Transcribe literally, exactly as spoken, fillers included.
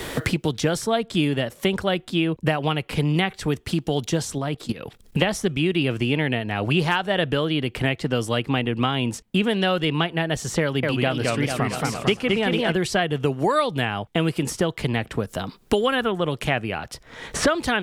People just like you, that think like you, that want to connect with people just like you. That's the beauty of the internet now. We have that ability to connect to those like-minded minds, even though they might not necessarily be down the street from us. They could be on the other side of the world now, and we can still connect with them. But one other little caveat. Sometimes